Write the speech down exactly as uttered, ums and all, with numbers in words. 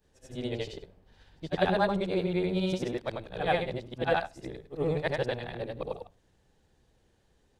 Следующее. Jika Anda memiliki video ini, silakan like dan jika tidak, silakan turunkan dan anda dan bawah.